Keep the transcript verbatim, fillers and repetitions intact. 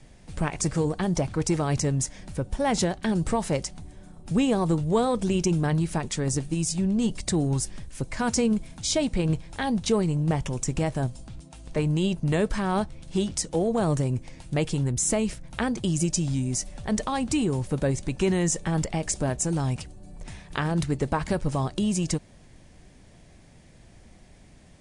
Practical and decorative items for pleasure and profit. We are the world-leading manufacturers of these unique tools for cutting, shaping and joining metal together. They need no power, heat or welding, making them safe and easy to use and ideal for both beginners and experts alike. And with the backup of our easy to